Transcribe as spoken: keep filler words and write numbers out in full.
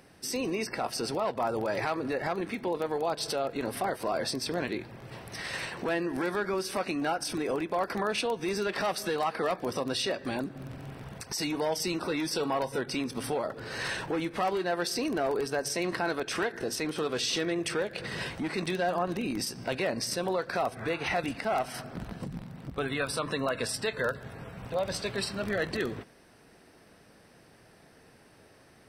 Seen these cuffs as well, by the way. How many, how many people have ever watched, uh, you know, Firefly or seen Serenity? When River goes fucking nuts from the Odie Bar commercial, these are the cuffs they lock her up with on the ship, man. So you've all seen Clayuso Model thirteens before. What you've probably never seen, though, is that same kind of a trick, that same sort of a shimming trick. You can do that on these. Again, similar cuff, big, heavy cuff. But if you have something like a sticker, do I have a sticker sitting up here? I do.